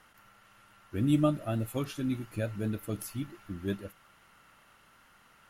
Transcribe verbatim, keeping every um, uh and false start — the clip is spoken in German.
Wenn jemand eine vollständige Kehrtwende vollzieht, wird er